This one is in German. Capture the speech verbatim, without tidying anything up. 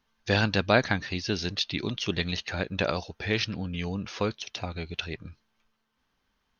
Während der Balkankrise sind die Unzulänglichkeiten der Europäischen Union voll zutage getreten.